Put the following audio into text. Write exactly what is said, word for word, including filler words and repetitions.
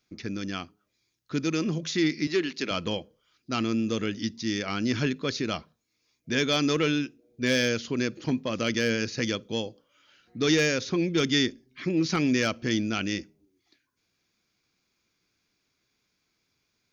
않겠느냐. 그들은 혹시 잊을지라도 나는 너를 잊지 아니할 것이라. 내가 너를 내 손의 손바닥에 새겼고 너의 성벽이 항상 내 앞에 있나니